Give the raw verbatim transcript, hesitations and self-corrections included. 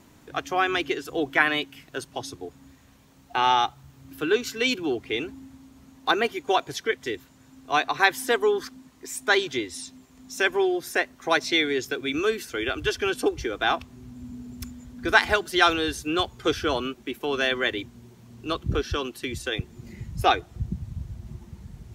I try and make it as organic as possible. Uh, for loose lead walking, I make it quite prescriptive. I, I have several stages, several set criteria that we move through that I'm just going to talk to you about, because that helps the owners not push on before they're ready, not push on too soon. So,